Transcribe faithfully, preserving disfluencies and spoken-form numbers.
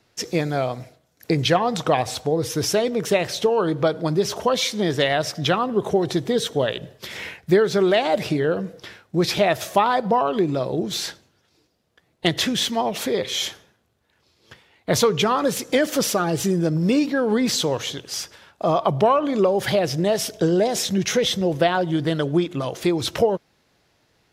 In um, in John's gospel, it's the same exact story, but when this question is asked, John records it this way. There's a lad here which hath five barley loaves and two small fish. And so John is emphasizing the meager resources. Uh, a barley loaf has less, less nutritional value than a wheat loaf. It was poor